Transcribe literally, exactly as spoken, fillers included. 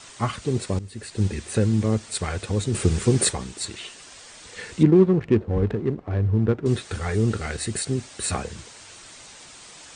achtundzwanzigsten Dezember zweitausendfünfundzwanzig. Die Losung steht heute im hundertdreiunddreißigsten Psalm.